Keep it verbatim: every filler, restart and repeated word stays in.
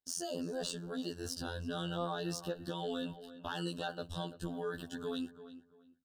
Same, maybe I should read it this time. No, no, I just kept going. Finally got the pump to work after going